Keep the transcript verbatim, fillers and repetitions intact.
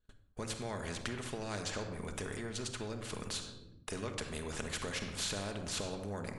Once more his beautiful eyes held me with their irresistible influence. They looked at me with an expression of sad and solemn warning.